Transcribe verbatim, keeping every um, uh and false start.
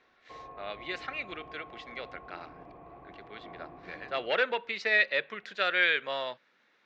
어, 위에 상위 그룹들을 보시는 게 어떨까 그렇게 보여집니다. 네. 자, 워렌 버핏의 애플 투자를 뭐